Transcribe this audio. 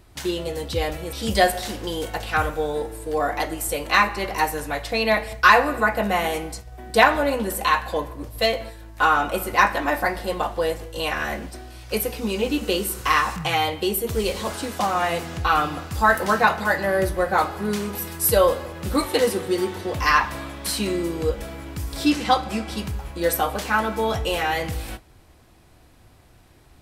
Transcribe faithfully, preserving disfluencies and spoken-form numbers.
being in the gym. He does keep me accountable for at least staying active, as is my trainer. I would recommend downloading this app called GroupFit. Um, it's an app that my friend came up with, and it's a community-based app, and basically it helps you find um, part, workout partners, workout groups. So GroupFit is a really cool app to keep help you keep yourself accountable, and